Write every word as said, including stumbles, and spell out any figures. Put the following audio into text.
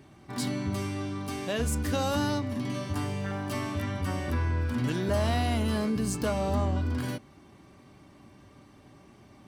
has come. The land is dark.